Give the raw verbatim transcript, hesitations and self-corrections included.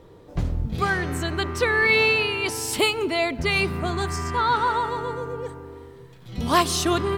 Birds in the trees sing their day full of song. Why shouldn't